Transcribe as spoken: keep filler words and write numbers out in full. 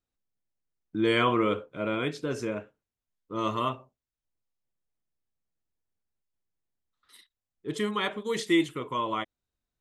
Lembro, era antes da Zé. Aham. Eu tive uma época que eu gostei de Coca-Cola Light.